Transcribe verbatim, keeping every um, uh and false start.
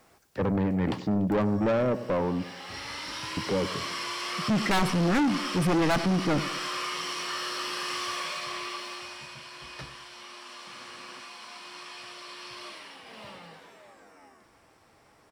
Hermenegildo Anglada, Pablo Picasso. Picasso, ¿no? Pues él era pintor.